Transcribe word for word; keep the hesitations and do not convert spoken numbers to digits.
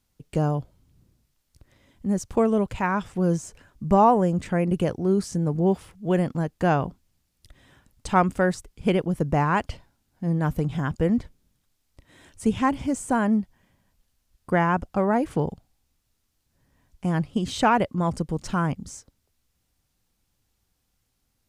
go. And this poor little calf was bawling, trying to get loose, and the wolf wouldn't let go. Tom first hit it with a bat, and nothing happened. So he had his son grab a rifle, and he shot it multiple times.